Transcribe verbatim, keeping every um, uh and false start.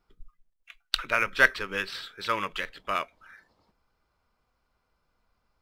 that objective is his own objective, but